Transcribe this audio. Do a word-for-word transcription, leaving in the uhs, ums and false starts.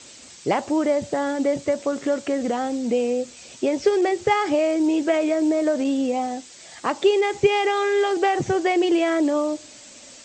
la pureza de este folclor que es grande, y en sus mensajes mil bellas melodías. Aquí nacieron los versos de Emiliano,